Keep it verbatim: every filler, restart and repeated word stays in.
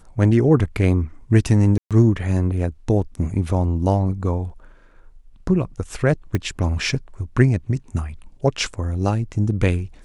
When the order came, written in the rude hand he had taught Yvonne long ago, "Pull up the thread which Blanchette will bring at midnight. Watch for a light in the bay.